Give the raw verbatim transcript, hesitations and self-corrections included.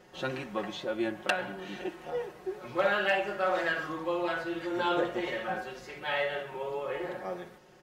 संगीत भविष्य अभियान प्राली मलाई लाग्छ तपाईहरु रूपम वासुको नाम चाहिँ हेर्नु सिक्न आइरहनु भयो हैन